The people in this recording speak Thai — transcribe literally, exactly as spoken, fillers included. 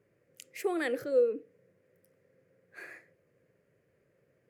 ช่วงนั้นคือ